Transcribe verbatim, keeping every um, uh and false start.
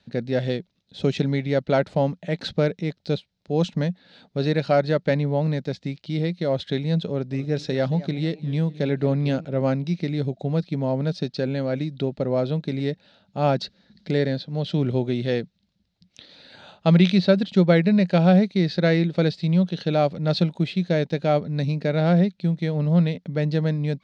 कर दिया है। सोशल मीडिया प्लेटफॉर्म एक्स पर एक पोस्ट में वज़ीर ख़ारजा पेनी वोंग ने तस्दीक की है कि ऑस्ट्रेलियंस और दीगर सयाहों के लिए न्यू कैलेडोनिया रवानगी के लिए हुकूमत की मुआवनत से चलने वाली दो परवाज़ों के लिए आज क्लियरेंस मौसूल हो गई है। अमरीकी सदर जो बाइडन ने कहा है कि इसराइल फ़लस्तीनियों के ख़िलाफ़ नस्ल कुशी का इर्तिकाब नहीं कर रहा है, क्योंकि उन्होंने बेंजामिन